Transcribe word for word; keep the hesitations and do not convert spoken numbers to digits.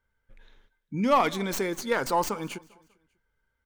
No, I was just gonna say it's yeah, it's also interesting